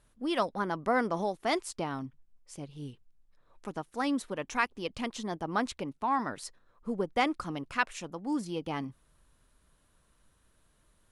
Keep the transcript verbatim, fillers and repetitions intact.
"We don't want to burn the whole fence down," said he, "for the flames would attract the attention of the Munchkin farmers, who would then come and capture the Woozy again."